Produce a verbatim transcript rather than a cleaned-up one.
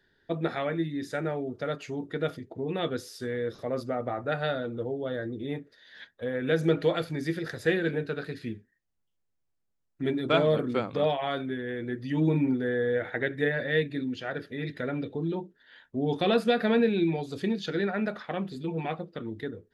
قعدنا حوالي سنة وثلاث شهور كده في الكورونا، بس آه، خلاص بقى بعدها اللي هو يعني ايه، آه، لازم توقف نزيف الخسائر اللي انت داخل فيه، من ايجار فاهمك فاهمك. لبضاعة ل- لديون لحاجات جاية اجل مش عارف ايه الكلام ده كله. وخلاص بقى كمان الموظفين اللي شغالين عندك حرام تظلمهم معاك اكتر من كده.